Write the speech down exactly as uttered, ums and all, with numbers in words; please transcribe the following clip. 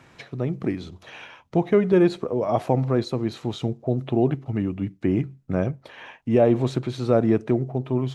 da empresa. Porque o endereço, a forma para isso talvez fosse um controle por meio do I P, né? E aí você precisaria ter um controle